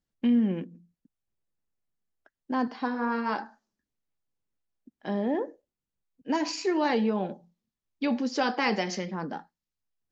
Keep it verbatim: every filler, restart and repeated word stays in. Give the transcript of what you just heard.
嗯，那它，嗯，那室外用又不需要带在身上的，